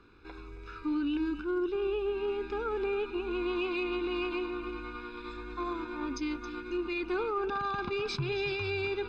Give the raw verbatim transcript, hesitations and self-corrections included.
ফুলগুলি দোলে গেলে আজ বেদনা বিষের